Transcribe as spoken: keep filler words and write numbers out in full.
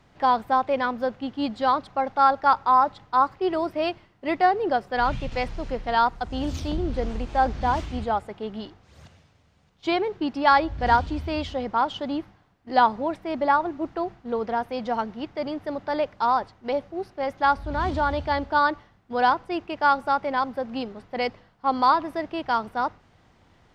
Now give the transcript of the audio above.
कागजात नामजदगी की जांच पड़ताल का आज आखिरी रोज है। रिटर्निंग अफसरान के फैसलों के खिलाफ अपील तीन जनवरी तक दायर की जा सकेगी। चेयरमैन पीटीआई कराची से शहबाज शरीफ, लाहौर से बिलावल भुट्टो, लोधरा से जहांगीर तरीन से मुतल्लिक आज महफूज फैसला सुनाए जाने का इम्कान। मुराद सईद के कागजात नामजदगी मुस्तरद, हम्माद अजहर के कागजात